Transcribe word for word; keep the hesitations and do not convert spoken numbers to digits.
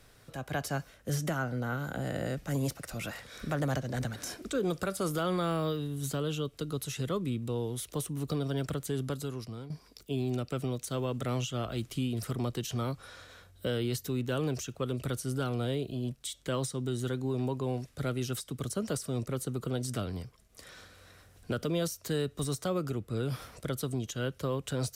Ta praca zdalna, panie inspektorze, Waldemar Adamec. No, praca zdalna zależy od tego, co się robi, bo sposób wykonywania pracy jest bardzo różny i na pewno cała branża I T informatyczna jest tu idealnym przykładem pracy zdalnej i te osoby z reguły mogą prawie że w stu procentach swoją pracę wykonać zdalnie. Natomiast pozostałe grupy pracownicze to często